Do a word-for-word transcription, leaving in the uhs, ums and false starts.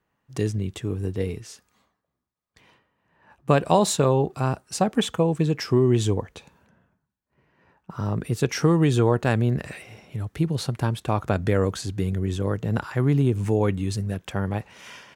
Disney Two of the Days. But also, uh, Cypress Cove is a true resort. Um, it's a true resort. I mean, you know, people sometimes talk about Bare Oaks as being a resort, and I really avoid using that term. I,